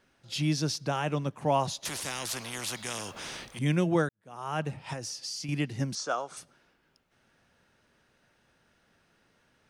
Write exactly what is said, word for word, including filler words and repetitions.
Jesus died on the cross two thousand years ago. You know where God has seated himself?